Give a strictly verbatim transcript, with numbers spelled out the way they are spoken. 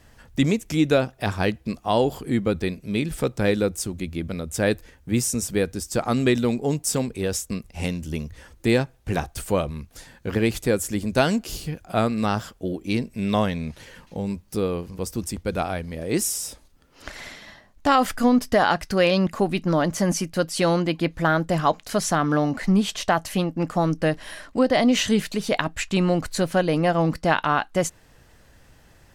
Die Mitglieder erhalten auch über den Mailverteiler zu gegebener Zeit Wissenswertes zur Anmeldung und zum ersten Handling der Plattform. Recht herzlichen Dank äh, nach O E neun. Und äh, was tut sich bei der A M R S? Da aufgrund der aktuellen Covid neunzehn Situation die geplante Hauptversammlung nicht stattfinden konnte, wurde eine schriftliche Abstimmung zur Verlängerung der A- des